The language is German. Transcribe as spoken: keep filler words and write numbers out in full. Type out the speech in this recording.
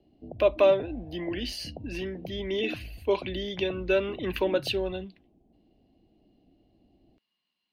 Papadimulis sind die mir vorliegenden Informationen.